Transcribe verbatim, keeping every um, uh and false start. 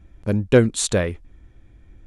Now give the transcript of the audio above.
then don't stay.